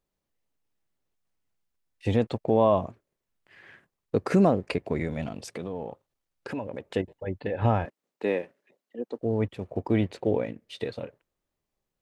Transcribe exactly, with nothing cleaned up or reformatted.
知床は、熊が結構有名なんですけど、熊がめっちゃいっぱいいて、はい。で、知床一応国立公園に指定され